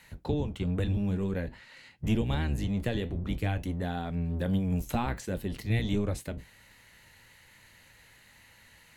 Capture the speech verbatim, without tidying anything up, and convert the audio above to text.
racconti, un bel numero ora di romanzi in Italia pubblicati da, da Minimum Fax, da Feltrinelli, ora sta